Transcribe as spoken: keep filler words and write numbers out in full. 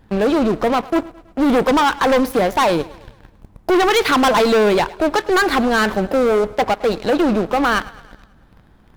แล้วอยู่ๆก็มาพูดอยู่ๆก็มาอารมณ์เสียใส่กูยังไม่ได้ทำอะไรเลยอ่ะกูก็นั่งทำงานของกูปกติแล้วอยู่ๆก็มา